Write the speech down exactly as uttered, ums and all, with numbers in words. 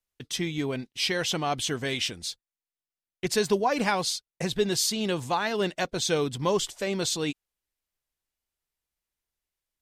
to you and share some observations. It says the White House has been the scene of violent episodes, most famously